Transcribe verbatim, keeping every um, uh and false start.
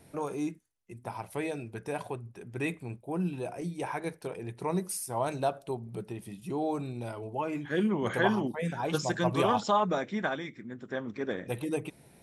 اللي هو ايه، انت حرفيا بتاخد بريك من كل اي حاجه الكترونيكس، سواء لابتوب، تلفزيون، موبايل. حلو بتبقى حلو. حرفيا عايش مع بس كان قرار الطبيعه. صعب اكيد عليك ان انت تعمل كده ده يعني. كده كده